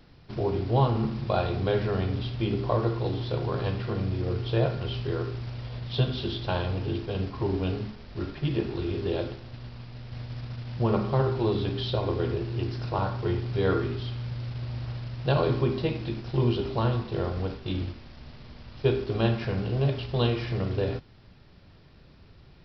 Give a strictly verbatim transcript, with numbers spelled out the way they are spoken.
forty-one, by measuring the speed of particles that were entering the Earth's atmosphere. Since this time, it has been proven repeatedly that when a particle is accelerated, its clock rate varies. Now, if we take the Kaluza-Klein theorem with the fifth dimension, an explanation of that